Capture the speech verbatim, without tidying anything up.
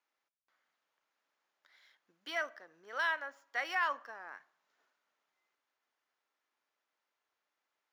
белка милана стоялка